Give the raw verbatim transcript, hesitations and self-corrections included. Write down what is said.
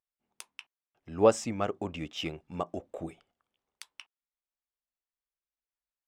Lwasi mar odiochieng' ma okwe.